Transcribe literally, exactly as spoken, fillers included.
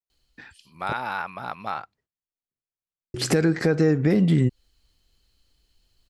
まあまあまあ。デジタル化で便利に